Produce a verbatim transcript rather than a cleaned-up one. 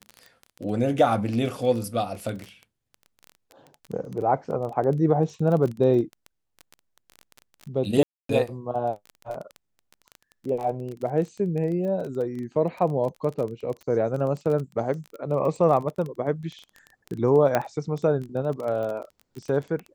ونرجع بالليل خالص بقى على الفجر. بالعكس، انا الحاجات دي بحس ان انا بتضايق ليه؟ بتضايق لما، يعني بحس ان هي زي فرحة مؤقتة مش اكتر. يعني انا مثلا بحب، انا اصلا عامة ما بحبش اللي هو احساس مثلا ان انا ابقى مسافر